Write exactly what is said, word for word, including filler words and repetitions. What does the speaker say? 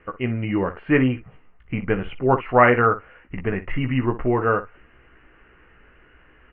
in New York City. He'd been a sports writer. He'd been a T V reporter.